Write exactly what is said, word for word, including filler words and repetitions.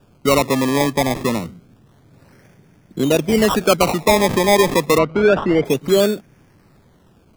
de la comunidad internacional. Invertimos y capacitamos en áreas operativas y de gestión